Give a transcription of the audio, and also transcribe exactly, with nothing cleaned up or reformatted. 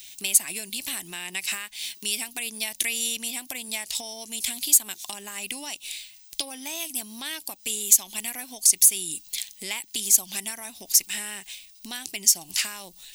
เมษายนที่ผ่านมานะคะมีทั้งปริญญาตรีมีทั้งปริญญาโทมีทั้งที่สมัครออนไลน์ด้วยตัวเลขเนี่ยมากกว่าปีสองพันห้าร้อยหกสิบสี่และปีสองพันห้าร้อยหกสิบห้ามากเป็นสองเท่า